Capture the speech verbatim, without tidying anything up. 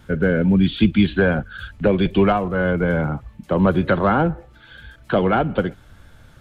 de municipis de, del litoral de, de, del Mediterrani cauran, perquè